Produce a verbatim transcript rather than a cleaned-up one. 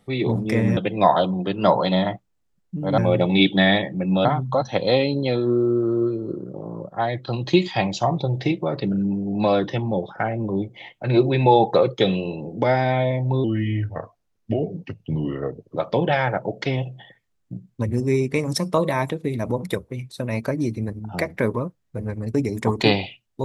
Ví dụ Ok. như mình là bên ngoại, mình bên nội nè, rồi là mời Ừ. đồng nghiệp nè, mình mời đó, có thể như ai thân thiết, hàng xóm thân thiết quá thì mình mời thêm một hai người. Anh nghĩ quy mô cỡ chừng ba mươi hoặc bốn chục người là, là tối đa là ok. Mình cứ ghi cái ngân sách tối đa trước khi là bốn chục đi, sau này có gì thì mình cắt À, trừ bớt, mình mình, mình cứ dự trù ok. trước